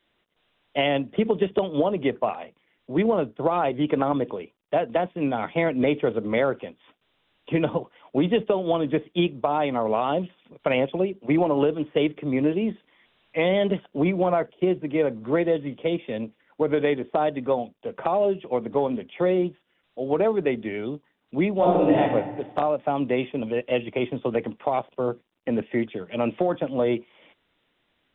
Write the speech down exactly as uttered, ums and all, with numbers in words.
And people just don't want to get by. We want to thrive economically. That That's in our inherent nature as Americans. You know, we just don't want to just eke by in our lives financially. We want to live in safe communities, and we want our kids to get a great education, whether they decide to go to college or to go into trades or whatever they do. We want them to have a, a solid foundation of education so they can prosper in the future. And unfortunately,